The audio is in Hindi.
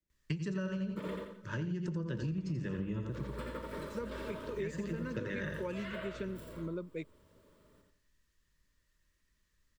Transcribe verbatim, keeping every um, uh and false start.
चला रही है भाई, ये तो बहुत अजीब ही चीज है। और यहाँ पर मतलब एक तो एक होता है ना क्वालिफिकेशन, मतलब एक